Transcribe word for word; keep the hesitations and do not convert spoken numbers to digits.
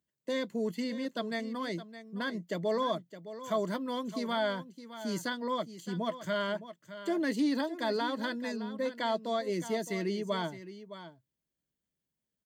แต่ผู้ที่มีตำแหน่งน้อยนั่นจะบ่รอดเข้าทำนองที่ว่าขี่สร้างรอดขี่มอดคาเจ้าหน้าที่ทั้งการลาวท่านหนึ่งได้กล่าวต่อเอเชียเสรีว่า